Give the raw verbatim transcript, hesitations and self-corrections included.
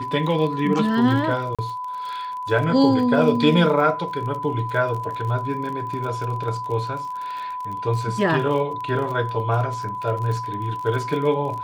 tengo dos libros ¿Ya? publicados. Ya no he uh. publicado. Tiene rato que no he publicado, porque más bien me he metido a hacer otras cosas. Entonces ya. quiero quiero retomar, sentarme a escribir. Pero es que luego